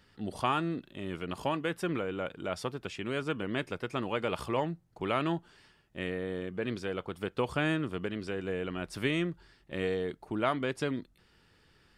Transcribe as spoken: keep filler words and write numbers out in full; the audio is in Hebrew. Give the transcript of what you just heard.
מוכן ונכון בעצם לעשות את השינוי הזה, באמת לתת לנו רגע לחלום, כולנו, בין אם זה לכותבי תוכן ובין אם זה למעצבים, כולם בעצם